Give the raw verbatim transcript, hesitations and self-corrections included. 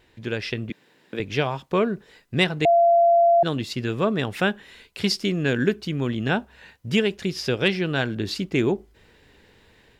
de la chaîne du avec Gérard Paul, maire des du Cidevum, et enfin Christine Leti Molina, directrice régionale de Citeo.